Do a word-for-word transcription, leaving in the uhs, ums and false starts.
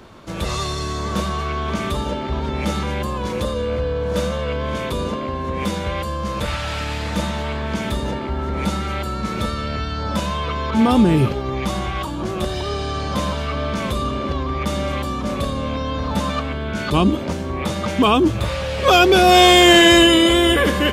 Mummy! Mum? Mum? Mummy!